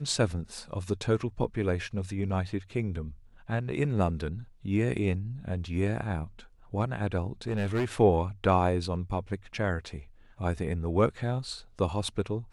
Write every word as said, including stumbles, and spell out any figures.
seventh of the total population of the United Kingdom, and in London, year in and year out, one adult in every four dies on public charity, either in the workhouse, the hospital,